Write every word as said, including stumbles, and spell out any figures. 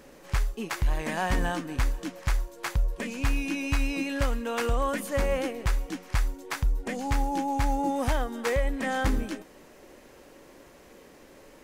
ikhaya lami ilondoloze, uhambe nami.